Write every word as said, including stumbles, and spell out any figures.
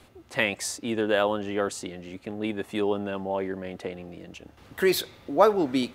tanks, either the L N G or C N G. You can leave the fuel in them while you're maintaining the engine. Chris, what will be